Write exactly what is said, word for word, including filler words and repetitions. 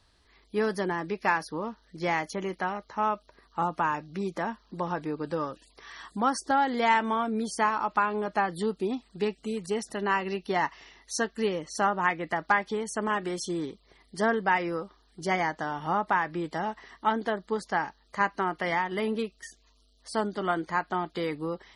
योजना विकास हो ज्या छेले त थप हपा बी त बहब्योको दो मस्त ल्याम मिसा अपाङ्गता जुपी व्यक्ति ज्येष्ठ नागरिक या सक्रिय सहभागिता पाखे समावेशी जलवायु ज्या त हपा बी त अन्तरपुस्ता थात तया लैंगिक सन्तुलन थात टेगु